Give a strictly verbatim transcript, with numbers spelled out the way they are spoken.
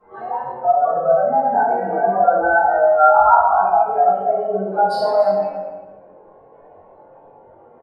Eee, perdebatannya menarik bukan karena, eee, apa-apa, tapi karena kita ingin menentukan siapa yang